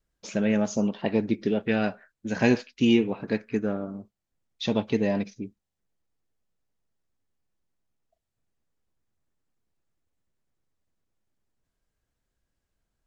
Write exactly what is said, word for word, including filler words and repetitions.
الإسلامية مثلا، والحاجات دي بتبقى فيها زخارف كتير وحاجات كده شبه كده يعني كتير.